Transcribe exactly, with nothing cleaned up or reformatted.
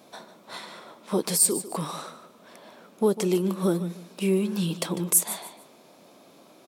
我的祖国，我的灵魂与你同在。